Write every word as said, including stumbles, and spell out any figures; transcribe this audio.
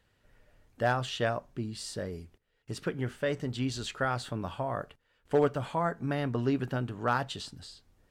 thou shalt be saved. It's putting your faith in Jesus Christ from the heart. For with the heart man believeth unto righteousness,